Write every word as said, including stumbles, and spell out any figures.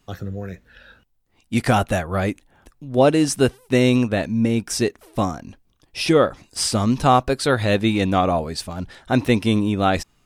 o'clock in the morning. You got that right. What is the thing that makes it fun? Sure, some topics are heavy and not always fun. I'm thinking Eli